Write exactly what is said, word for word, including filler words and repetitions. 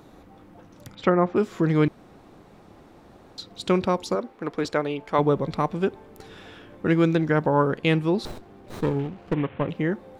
Starting off with, we're going to go stone top slab. We're going to place down a cobweb on top of it. We're going to go and then grab our anvils so from the front here.